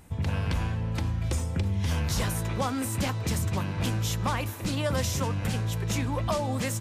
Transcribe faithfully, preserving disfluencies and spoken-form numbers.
Just one step, just one inch might feel a short pinch, but you owe this